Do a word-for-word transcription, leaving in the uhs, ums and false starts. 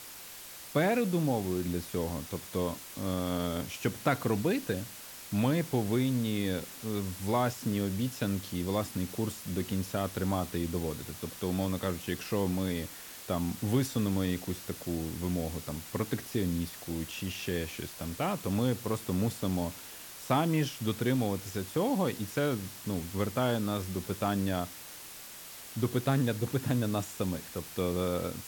Передумовою для цього, тобто, щоб так робити, ми повинні власні обіцянки, власний курс до кінця тримати і доводити. Тобто, умовно кажучи, якщо ми там висунемо якусь таку вимогу, там протекціоністську чи ще щось там, та, то ми просто мусимо самі ж дотримуватися цього, і це, ну, вертає нас до питання, до питання, до питання нас самих. Тобто